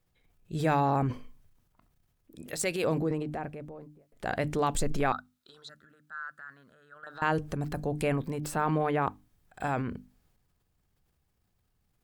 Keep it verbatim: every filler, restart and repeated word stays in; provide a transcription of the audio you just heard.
Ja sekin on kuitenkin tärkeä pointti, että, että lapset ja ihmiset ylipäätään niin ei ole välttämättä kokenut niitä samoja äm,